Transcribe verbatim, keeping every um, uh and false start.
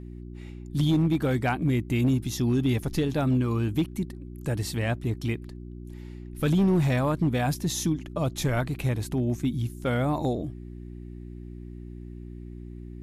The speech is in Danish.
Lige inden vi går i gang med denne episode, vil jeg fortælle dig om noget vigtigt, der desværre bliver glemt. For lige nu hærger den værste sult- og tørkekatastrofe i fyrre år.